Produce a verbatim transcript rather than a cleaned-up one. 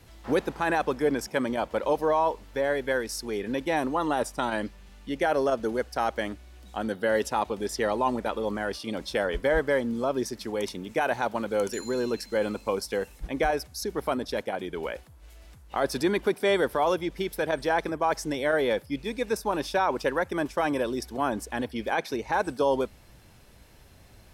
with the pineapple goodness coming up. But overall, very, very sweet. And again, one last time, you gotta love the whip topping on the very top of this here, along with that little maraschino cherry. Very, very lovely situation. You gotta have one of those. It really looks great on the poster. And guys, super fun to check out either way. All right, so do me a quick favor, for all of you peeps that have Jack in the Box in the area, if you do give this one a shot, which I'd recommend trying it at least once, and if you've actually had the Dole Whip